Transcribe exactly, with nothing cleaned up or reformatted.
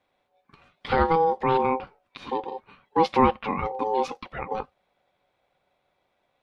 Kevin Brainerd Cady was director of the music department.